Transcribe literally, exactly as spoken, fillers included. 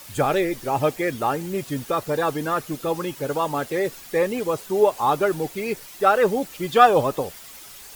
જ્યારે ગ્રાહકે લાઇનની ચિંતા કર્યા વિના ચૂકવણી કરવા માટે તેની વસ્તુઓ આગળ મૂકી ત્યારે હું ખીજાયો હતો.